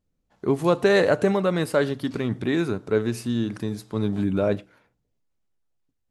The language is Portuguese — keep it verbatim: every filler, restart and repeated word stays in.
Eu vou até, até mandar mensagem aqui para a empresa para ver se ele tem disponibilidade.